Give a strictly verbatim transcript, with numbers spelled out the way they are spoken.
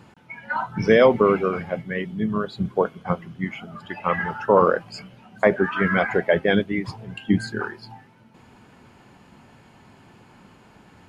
Zeilberger had made numerous important contributions to combinatorics, hypergeometric identities, and Q-series.